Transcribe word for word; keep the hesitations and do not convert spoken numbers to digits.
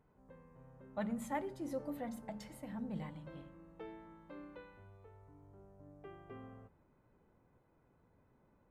और इन सारी चीज़ों को फ्रेंड्स अच्छे से हम मिला लेंगे।